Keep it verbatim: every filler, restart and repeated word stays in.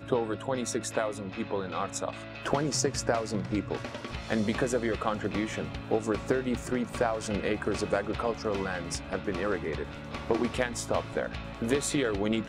to over twenty-six thousand people in Artsakh. twenty-six thousand people. And because of your contribution, over thirty-three thousand acres of agricultural lands have been irrigated. But we can't stop there. This year, we need